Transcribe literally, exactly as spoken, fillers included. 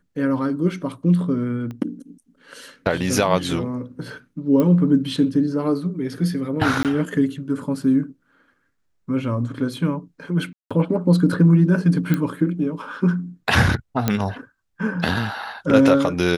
Et alors à gauche, par contre, euh, T'as je t'avoue que j'ai Lizarazu. un... Ouais, on peut mettre Vicente Lizarazu, mais est-ce que c'est vraiment le meilleur que l'équipe de France ait eu? Moi, j'ai un doute là-dessus, hein. Je- Franchement, je pense que Tremolina, c'était plus fort que lui, hein. Ah non. Là, t'es en train Euh, de